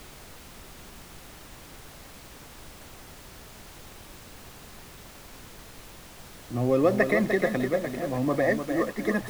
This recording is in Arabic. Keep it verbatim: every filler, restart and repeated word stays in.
ما هو الواد ده كان كده، خلي بالك كده، ما هو ما بقاش دلوقتي كده